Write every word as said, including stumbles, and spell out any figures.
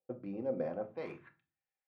of being a man of faith.